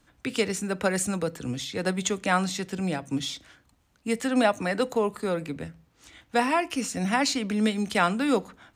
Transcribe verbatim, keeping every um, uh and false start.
Bir keresinde parasını batırmış ya da birçok yanlış yatırım yapmış. Yatırım yapmaya da korkuyor gibi. Ve herkesin her şeyi bilme imkanı da yok.